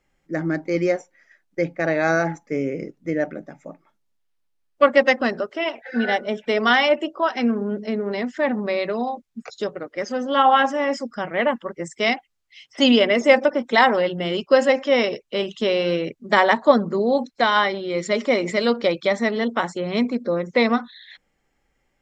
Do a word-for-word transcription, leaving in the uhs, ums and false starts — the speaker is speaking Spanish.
las materias descargadas de, de la plataforma. Porque te cuento que, mira, el tema ético en un, en un enfermero, yo creo que eso es la base de su carrera, porque es que, si bien es cierto que, claro, el médico es el que, el que da la conducta y es el que dice lo que hay que hacerle al paciente y todo el tema,